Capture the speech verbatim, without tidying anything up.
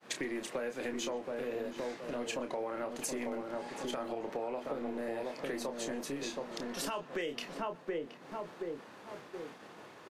experienced player for him, so uh, you know, just want to go on and help the team and try and hold the ball up and uh, create opportunities. Just how big, how big, how big, how big.